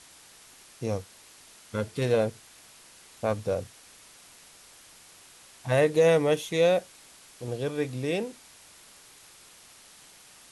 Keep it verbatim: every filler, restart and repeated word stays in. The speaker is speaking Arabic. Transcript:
يلا هبتدي. هبدأ. حاجة ماشية من غير رجلين